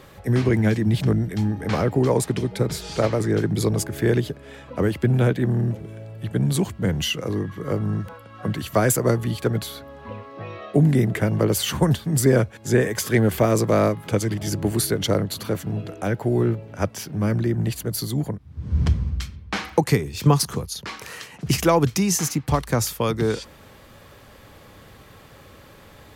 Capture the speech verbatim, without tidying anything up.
im Übrigen halt eben nicht nur im, im Alkohol ausgedrückt hat. Da war sie halt eben besonders gefährlich. Aber ich bin halt eben, ich bin ein Suchtmensch. Also, ähm, und ich weiß aber, wie ich damit umgehen kann, weil das schon eine sehr, sehr extreme Phase war, tatsächlich diese bewusste Entscheidung zu treffen. Alkohol hat in meinem Leben nichts mehr zu suchen. Okay, ich mach's kurz. Ich glaube, dies ist die Podcast-Folge